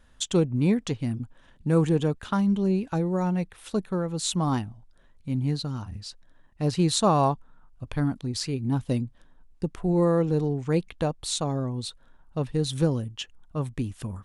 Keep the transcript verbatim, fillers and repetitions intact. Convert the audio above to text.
stood near to him, noted a kindly, ironic flicker of a smile in his eyes as he saw, apparently seeing nothing, the poor little raked-up sorrows of his village of Beethorpe.